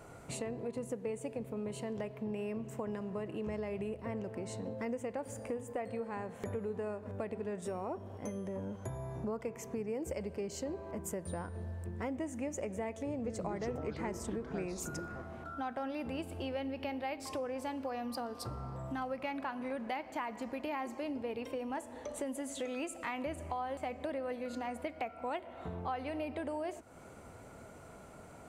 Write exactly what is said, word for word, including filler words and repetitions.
which is the basic information like name, phone number, email I D and location, and the set of skills that you have to do the particular job, and uh, work experience, education, et cetera. And this gives exactly in which order it has to be placed. Not only these, even we can write stories and poems also. Now we can conclude that ChatGPT has been very famous since its release and is all set to revolutionize the tech world. All you need to do is